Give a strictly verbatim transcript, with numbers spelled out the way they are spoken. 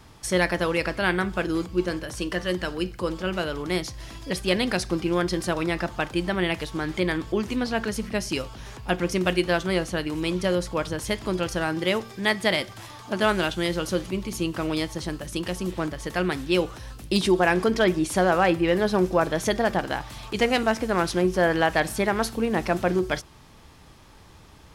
A la categoria catalana han perdut vuitanta-cinc a trenta-vuit contra el badalonès. Les tianenques continuen sense guanyar cap partit, de manera que es mantenen últimes a la classificació. El pròxim partit de les noies serà diumenge a dos quarts de set contra el Sant Andreu Natzaret. D'altra banda, les noies del Sots vint-i-cinc han guanyat seixanta-cinc a cinquanta-set al Manlleu i jugaran contra el Lliçà de Vall divendres a un quart de set de la tarda. I tanquem bàsquet amb els nois de la tercera masculina, que han perdut per